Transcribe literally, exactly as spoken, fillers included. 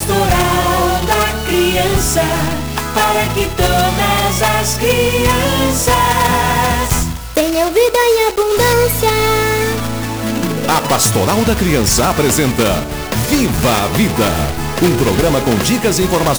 Pastoral da Criança, para que todas as crianças tenham vida em abundância. A Pastoral da Criança apresenta Viva a Vida, um programa com dicas e informações